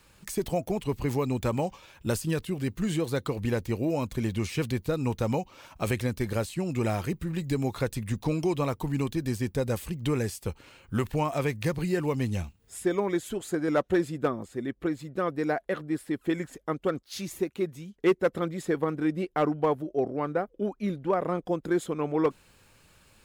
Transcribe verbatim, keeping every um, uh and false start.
Cette rencontre prévoit notamment la signature de plusieurs accords bilatéraux entre les deux chefs d'État, notamment avec l'intégration de la République démocratique du Congo dans la communauté des États d'Afrique de l'Est. Le point avec Gabriel Ouamenya. Selon les sources de la présidence, le président de la R D C, Félix Antoine Tshisekedi, est attendu ce vendredi à Rubavu au Rwanda où il doit rencontrer son homologue